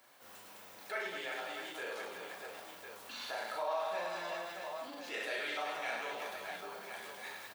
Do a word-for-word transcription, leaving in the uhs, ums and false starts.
ก็ดีนะครับที่พี่เจอคนหนึ่งแต่ก็เสียใจด้วยต้องทำงานร่วมกันในงานร่วมกัน